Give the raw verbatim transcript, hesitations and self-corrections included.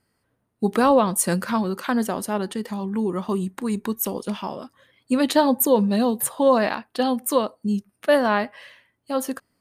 我不要往前看，我就看着脚下的这条路，然后一步一步走就好了。因为这样做没有错呀，这样做你未来要去